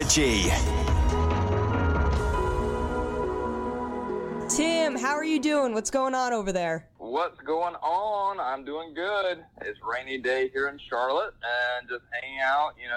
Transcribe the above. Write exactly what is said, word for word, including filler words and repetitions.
G. Tim, how are you doing? What's going on over there? What's going on? I'm doing good. It's a rainy day here in Charlotte and just hanging out, you know,